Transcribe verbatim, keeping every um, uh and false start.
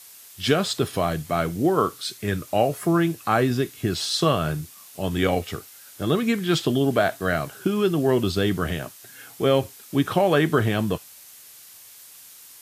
justified by works in offering Isaac his son on the altar. Now, let me give you just a little background. Who in the world is Abraham? Well, we call Abraham the